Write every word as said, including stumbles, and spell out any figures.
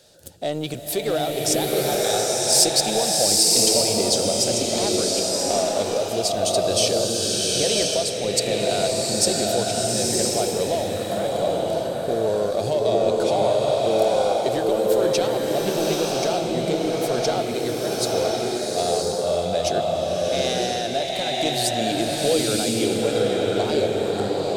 And you can figure out exactly how to add sixty-one points in twenty days or less. That's the average uh, of, of listeners to this show. Getting your plus points can, uh, can save you a fortune if you're going to apply for a loan or a credit card or a, a car, or if you're going for a job. A lot of people, when you go for a job, you're going for a job, you get your credit score um, uh, measured, and that kind of gives the employer an idea of whether you're reliable.